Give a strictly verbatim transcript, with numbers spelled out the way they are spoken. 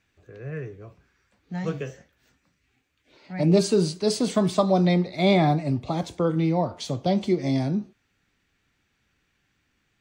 There you go. Nice. Look at. Right. And this is this is from someone named Anne in Plattsburgh, New York. So thank you, Anne.